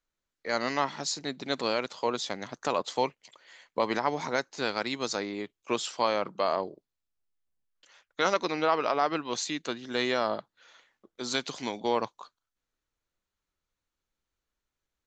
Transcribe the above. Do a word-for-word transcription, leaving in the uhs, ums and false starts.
يعني أنا حاسس إن الدنيا اتغيرت خالص، يعني حتى الأطفال بقوا بيلعبوا حاجات غريبة زي كروس فاير بقى و... لكن احنا كنا بنلعب الألعاب البسيطة دي اللي هي ازاي تخنق جارك.